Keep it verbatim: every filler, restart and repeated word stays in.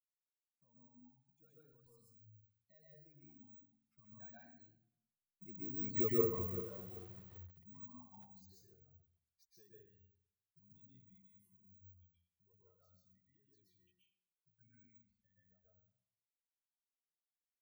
Joy was every morning from that day. They go to job. The man comes steady. Money dey be full, but as he get rich, greed enter.